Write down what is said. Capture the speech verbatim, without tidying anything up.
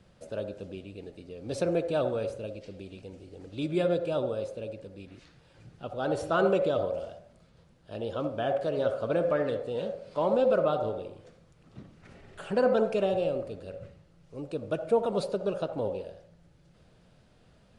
इस तरह की तब्दीली के नतीजे में। मिस्र में क्या हुआ इस तरह की तब्दीली के नतीजे में, लीबिया में क्या हुआ इस तरह की तब्दीली, अफ़गानिस्तान में क्या हो रहा है। यानी हम बैठकर यहाँ खबरें पढ़ लेते हैं, कौमें बर्बाद हो गई, खंडर बन के रह गए उनके घर, उनके बच्चों का मुस्तकबिल ख़त्म हो गया है।